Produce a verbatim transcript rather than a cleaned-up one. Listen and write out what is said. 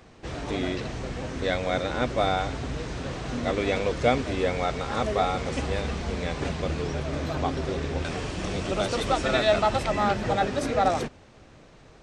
Di yang warna apa? Kalau yang logam di yang warna apa? Mestinya dengan perlu waktu. Terus, terus Pak, penyediaan mata sama analitis gimana Pak?